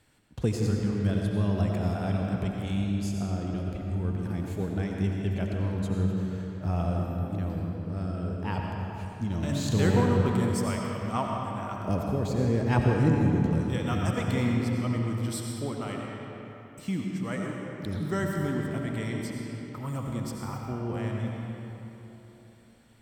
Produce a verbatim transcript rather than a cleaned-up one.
places are doing that as well. Like uh, I know Epic Games, uh, you know, the people who are behind Fortnite, they've, they've got their own sort of, uh, you know, uh, app, you know, and store. They're going up against like a mountain and Apple. Of course, yeah, yeah, Apple and Google Play. Yeah, now Epic Games, I mean, with just Fortnite, huge, right? Yeah. I'm very familiar with Epic Games going up against Apple and